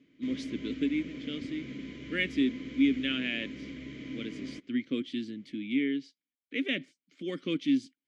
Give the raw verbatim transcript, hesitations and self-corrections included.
more stability than Chelsea. Granted, we have now had, what is this, three coaches in two years. They've had four coaches